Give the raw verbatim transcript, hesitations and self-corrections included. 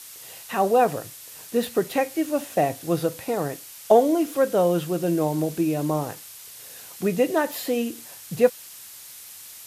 However, this protective effect was apparent only for those with a normal B M I. We did not see different